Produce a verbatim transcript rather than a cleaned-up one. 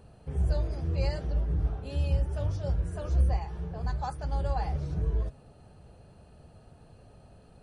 São Pedro e São, jo- São José, então na costa noroeste.